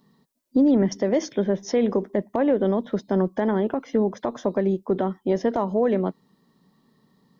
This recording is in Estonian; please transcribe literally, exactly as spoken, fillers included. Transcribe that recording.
Inimeste vestlusest selgub, et paljud on otsustanud täna igaks juhuks taksoga liikuda ja seda hoolimata